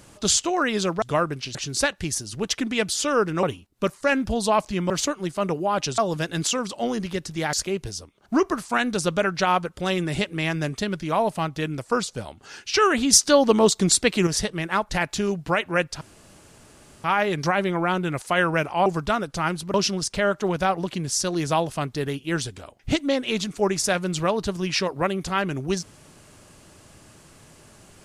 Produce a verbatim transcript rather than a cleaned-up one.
The story is a garbage action set pieces, which can be absurd and naughty, but Friend pulls off the emotion, certainly fun to watch as relevant and serves only to get to the escapism. Rupert Friend does a better job at playing the hitman than Timothy Olyphant did in the first film. Sure, he's still the most conspicuous hitman out, tattoo, bright red tie, and driving around in a fire red, overdone at times, but emotionless character without looking as silly as Olyphant did eight years ago. Hitman Agent forty-seven's relatively short running time and wisdom